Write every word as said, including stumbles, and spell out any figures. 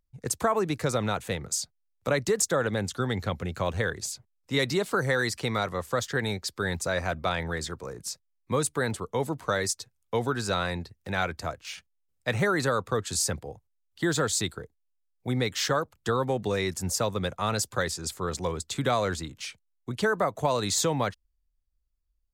It's probably because I'm not famous. But I did start a men's grooming company called Harry's. The idea for Harry's came out of a frustrating experience I had buying razor blades. Most brands were overpriced, overdesigned, and out of touch. At Harry's, our approach is simple. Here's our secret. We make sharp, durable blades and sell them at honest prices for as low as two dollars each. We care about quality so much